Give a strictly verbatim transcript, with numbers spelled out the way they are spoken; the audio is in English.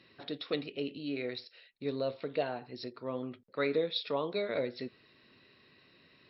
After twenty-eight years, your love for God, has it grown greater, stronger, or is it